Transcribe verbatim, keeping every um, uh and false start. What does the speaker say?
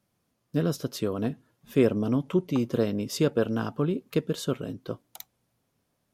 Nella stazione fermano tutti i treni sia per Napoli che per Sorrento.